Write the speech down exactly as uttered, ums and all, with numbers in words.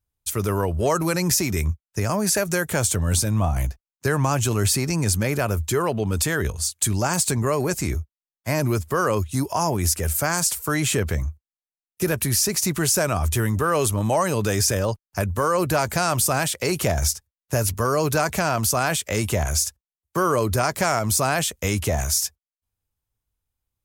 For their award-winning seating, they always have their customers in mind. Their modular seating is made out of durable materials to last and grow with you. And with Burrow, you always get fast, free shipping. Get up to sixty percent off during Burrow's Memorial Day sale at burrow.com slash ACAST. That's burrow.com slash ACAST. burrow.com slash ACAST.